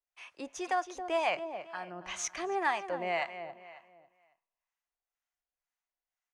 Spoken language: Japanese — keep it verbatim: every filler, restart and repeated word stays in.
一度来てあの確かめないとね、